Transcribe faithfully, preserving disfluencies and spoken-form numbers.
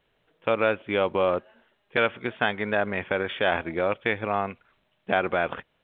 تا رضیاباد، ترافیک سنگین در محور شهریار تهران در برخی